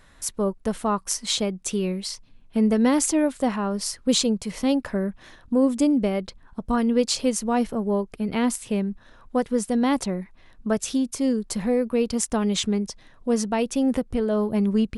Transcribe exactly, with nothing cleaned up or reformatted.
spoke the fox, shed tears, and the master of the house, wishing to thank her, moved in bed, upon which his wife awoke and asked him what was the matter, but he too, to her great astonishment, was biting the pillow and weeping.